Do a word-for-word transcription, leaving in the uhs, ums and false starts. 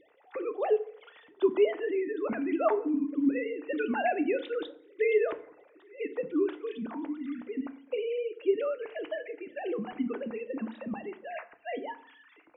Con lo cual, tú piensas y dices, bueno, estos maravillosos, pero este plus, pues no nos viene. Y quiero resaltar que quizás lo más importante que tenemos en Maristar, vaya,